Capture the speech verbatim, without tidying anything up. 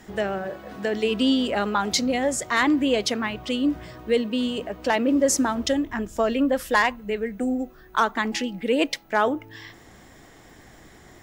The, the lady uh, mountaineers and the H M I team will be uh, climbing this mountain and furling the flag. They will do our country great proud.